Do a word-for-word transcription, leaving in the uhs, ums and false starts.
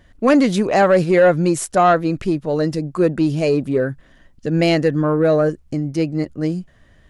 When did you ever hear of me starving people into good behavior?" demanded Marilla indignantly.